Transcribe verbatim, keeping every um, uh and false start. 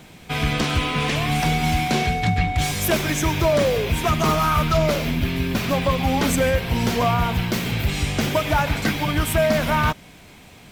Sempre juntos, lado a lado, não vamos recuar. Bancários de punho cerrado.